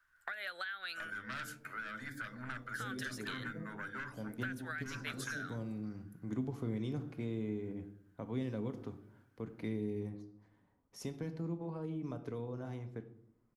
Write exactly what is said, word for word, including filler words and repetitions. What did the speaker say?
Are they allowing concerts again? That's where I think they will go. Con grupos femeninos que apoyan el aborto, porque siempre en estos grupos hay matronas, hay enfer-